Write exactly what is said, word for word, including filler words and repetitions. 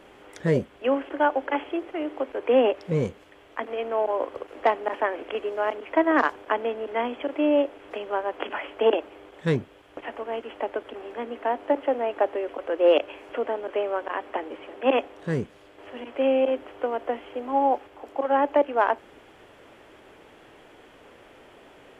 はい、様子がおかしいということで、ええ、姉の旦那さん、義理の兄から姉に内緒で電話が来まして、はい、里帰りした時に何かあったんじゃないかということで相談の電話があったんですよね。はい、それでちょっと私も心当たりはあ